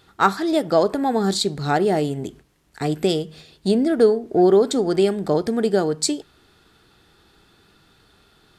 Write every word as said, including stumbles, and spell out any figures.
అహల్య గౌతమ మహర్షి భార్య అయింది. అయితే ఇంద్రుడు ఓ రోజు ఉదయం గౌతముడిగా వచ్చి,